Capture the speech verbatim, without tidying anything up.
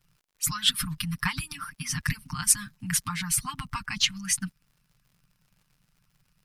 Сложив руки на коленях и закрыв глаза, госпожа слабо покачивалась на